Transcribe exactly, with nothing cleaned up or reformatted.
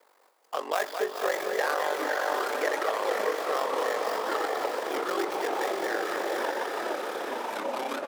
Unless it's raining down, you get a couple of from this. You really can't make there.